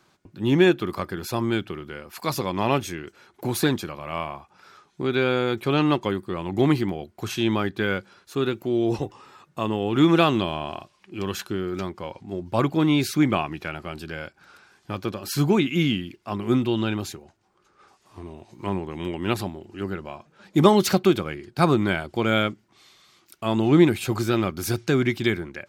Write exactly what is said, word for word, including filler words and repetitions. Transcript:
にメートルかけるさんメートルで深さがななじゅうごセンチだから、それで去年なんかよくあのゴミ紐を腰に巻いて、それでこうあのルームランナーよろしくなんかもうバルコニースイマーみたいな感じでやってた。すごいいいあの運動になりますよ。あのなのでもう皆さんもよければ今のうち買っといた方がいい。多分ねこれあの海の日直前なんで絶対売り切れるんで。